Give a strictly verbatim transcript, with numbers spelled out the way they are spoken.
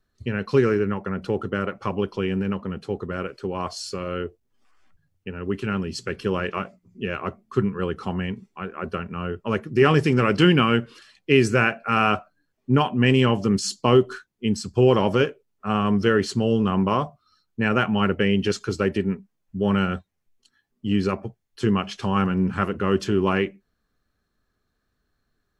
you know, clearly they're not going to talk about it publicly, and they're not going to talk about it to us. So, you know, we can only speculate. I, yeah, I couldn't really comment. I, I don't know. Like, the only thing that I do know is that uh, not many of them spoke in support of it. Um, very small number. Now, that might have been just because they didn't want to use up too much time and have it go too late.